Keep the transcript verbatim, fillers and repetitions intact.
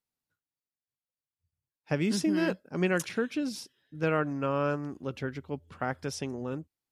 Have you mm-hmm. seen that? I mean, are churches that are non-liturgical practicing Lent